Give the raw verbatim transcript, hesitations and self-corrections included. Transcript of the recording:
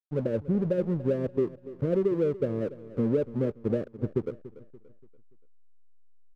about who the Vikings drafted, how did it work out, and what's next for that specific.